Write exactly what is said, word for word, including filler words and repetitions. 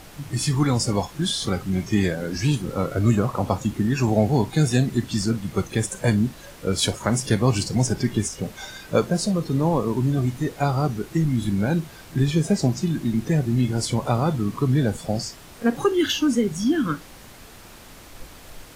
Et si vous voulez en savoir plus sur la communauté euh, juive euh, à New York en particulier, je vous renvoie au quinzième épisode du podcast Amis euh, sur Friends qui aborde justement cette question. Euh, passons maintenant euh, aux minorités arabes et musulmanes. Les U S A sont-ils une terre d'immigration arabe comme l'est la France ? La première chose à dire,